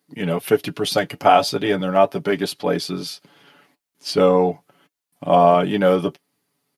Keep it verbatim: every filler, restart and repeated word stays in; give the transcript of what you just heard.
you know, fifty percent capacity, and they're not the biggest places. So, uh, you know, the